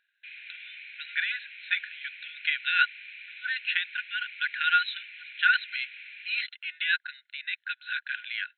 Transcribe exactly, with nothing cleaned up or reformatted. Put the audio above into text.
अंग्रेज सिख युद्धों के बाद पूरे क्षेत्र पर अठारह सौ उनचास में ईस्ट इंडिया कंपनी ने कब्जा कर लिया।